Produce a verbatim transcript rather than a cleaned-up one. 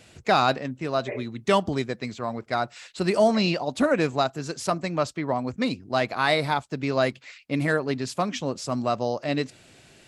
God, and theologically we don't believe that things are wrong with God. So the only alternative left is that something must be wrong with me. Like I have to be like inherently dysfunctional at some level, and it's